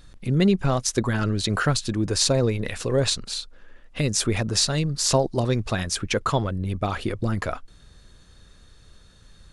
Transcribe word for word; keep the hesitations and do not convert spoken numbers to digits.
In many parts the ground was encrusted with a saline efflorescence. Hence we had the same salt-loving plants which are common near Bahia Blanca.